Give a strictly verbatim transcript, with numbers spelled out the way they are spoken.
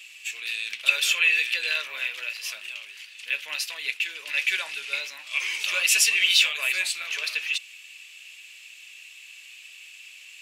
Sur les, les cadavres, euh, sur les, les cadavres, ouais, voilà, c'est ça. Bien, oui. Mais là pour l'instant, il y a que, on a que l'arme de base. Hein. Ah, putain, tu vois, et ça c'est des munitions par exemple. Fesses, là, tu voilà. restes appuyé.